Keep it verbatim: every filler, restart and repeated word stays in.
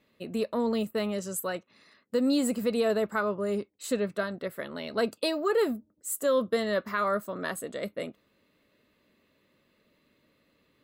The only thing is just like the music video they probably should have done differently. Like it would have still been a powerful message, I think.